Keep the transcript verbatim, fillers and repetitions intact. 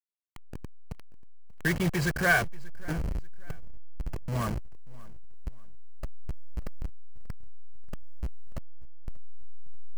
Freaking piece of crap. One.